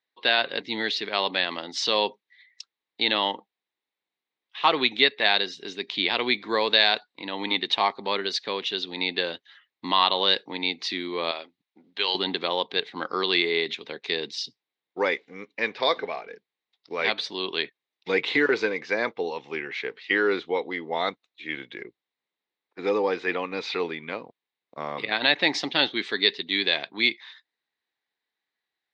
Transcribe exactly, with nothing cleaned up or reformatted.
that at the University of Alabama. And so, you know, how do we get that is, is the key. How do we grow that? You know, we need to talk about it as coaches. We need to model it. We need to uh, build and develop it from an early age with our kids. Right. And, and talk about it. Like, absolutely. Like, here is an example of leadership. Here is what we want you to do. Because otherwise they don't necessarily know. Um, yeah. And I think sometimes we forget to do that. We,